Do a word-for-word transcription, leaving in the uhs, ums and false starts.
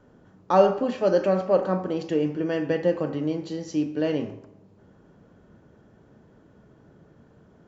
I will push for the transport companies to implement better contingency planning